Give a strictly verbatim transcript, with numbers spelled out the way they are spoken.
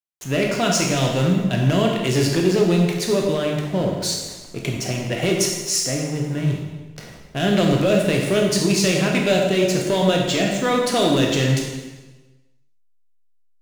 Their classic album, A Nod is as good as a wink to a blind horse. It contained the hit, Stay With Me. And on the birthday front, we say happy birthday to former Jethro Tull legend,